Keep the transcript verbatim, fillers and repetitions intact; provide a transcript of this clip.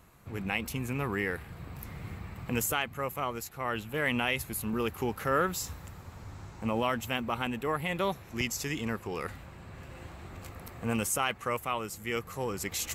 with nineteens in the rear. And the side profile of this car is very nice with some really cool curves. And the large vent behind the door handle leads to the intercooler. And then the side profile of this vehicle is extremely